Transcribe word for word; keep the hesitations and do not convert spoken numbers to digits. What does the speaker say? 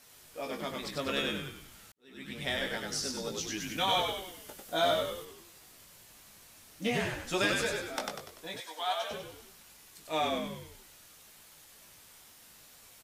other companies coming in and really wreaking havoc on the cymbal industry. No. Uh, yeah. So that's it. Uh, thanks for watching. Um,